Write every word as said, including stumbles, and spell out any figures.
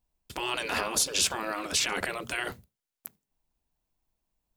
spawn in the house and just run around with a shotgun up there.